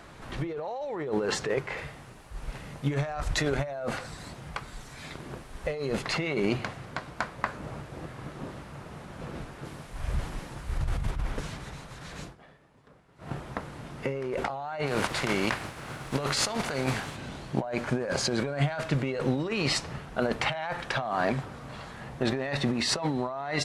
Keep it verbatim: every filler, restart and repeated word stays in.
To be at all realistic, you have to have A of t ai of t looks something like this. There's going to have to be at least an attack time. There's going to have to be some rise